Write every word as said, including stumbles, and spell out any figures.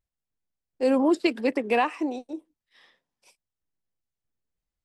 رموشك بتجرحني.